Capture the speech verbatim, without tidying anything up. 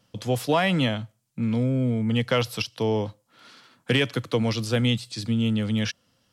Вот в офлайне, ну, мне кажется, что редко кто может заметить изменения внешнего